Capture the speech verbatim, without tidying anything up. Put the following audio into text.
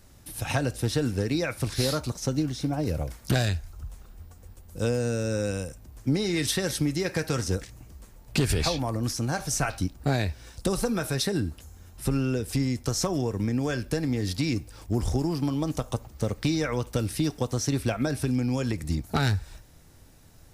في حالة فشل ذريع في الخيارات الاقتصادية والاجتماعية راهو. ايه آه مي الشيرش ميديا أربعطاش كيفاش؟ حوم على نص النهار في الساعتين. ايه تو ثم فشل في في تصور منوال تنمية جديد والخروج من منطقة الترقيع والتلفيق وتصريف الأعمال في المنوال القديم. ايه